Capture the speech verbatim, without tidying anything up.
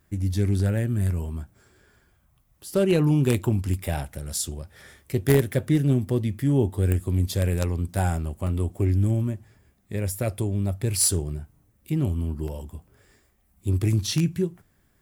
e di Gerusalemme e Roma. Storia lunga e complicata la sua, che per capirne un po' di più occorre cominciare da lontano, quando quel nome era stato una persona e non un luogo. In principio